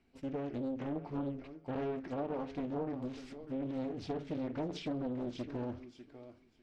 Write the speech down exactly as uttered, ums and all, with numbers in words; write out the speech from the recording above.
wieder in den Gang kommt, weil gerade auf den Jungen, sehr viele ganz junge Musiker